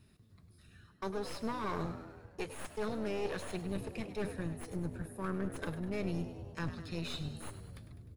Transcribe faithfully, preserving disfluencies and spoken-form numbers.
Although small, it still made a significant difference in the performance of many applications.